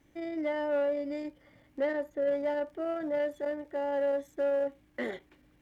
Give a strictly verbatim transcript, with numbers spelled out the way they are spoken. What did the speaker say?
Nasıl yapı ne sen karosu